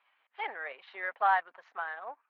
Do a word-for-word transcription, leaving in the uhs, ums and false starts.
"Henry," she replied with a smile,